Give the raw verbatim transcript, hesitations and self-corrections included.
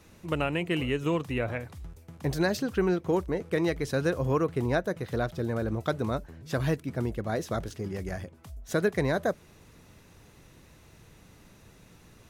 बनाने के लिए जोर दिया है। इंटरनेशनल क्रिमिनल कोर्ट में केन्या के सदर उहुरु केन्यात्ता के खिलाफ चलने वाला मुकदमा शवाहिद की कमी के बायस वापस ले लिया गया है। सदर केन्यात्ता